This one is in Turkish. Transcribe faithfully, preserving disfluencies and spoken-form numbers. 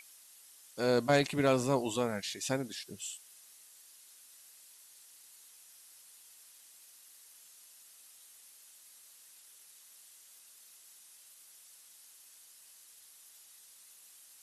Ee, belki biraz daha uzar her şey. Sen ne düşünüyorsun?